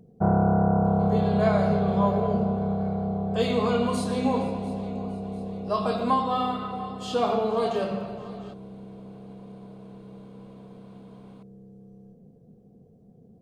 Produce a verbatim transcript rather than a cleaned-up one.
بالله الغرور. أيها المسلمون، لقد مضى شهر رجب،